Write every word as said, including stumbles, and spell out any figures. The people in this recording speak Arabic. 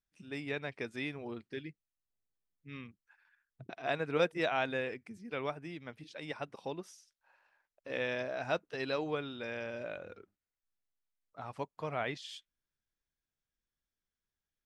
لي انا كزين وقلت لي. امم انا دلوقتي على الجزيره لوحدي، ما فيش اي حد خالص. أه هبدا الاول. أه هفكر اعيش